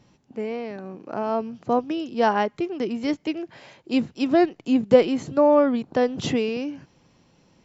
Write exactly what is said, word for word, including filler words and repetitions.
Damn. Um, for me, yeah, I think the easiest thing, if even if there is no return tray,